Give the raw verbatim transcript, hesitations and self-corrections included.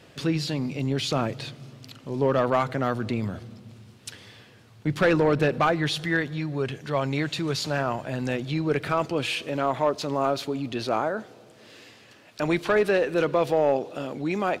pleasing in your sight, O Lord, our rock and our redeemer. We pray, Lord, that by your Spirit you would draw near to us now and that you would accomplish in our hearts and lives what you desire. And we pray that, that above all, uh, we might